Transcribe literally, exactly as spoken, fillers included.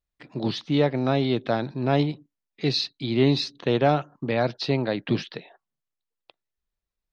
guztiak nahi eta nahi ez irenstera behartzen gaituzte.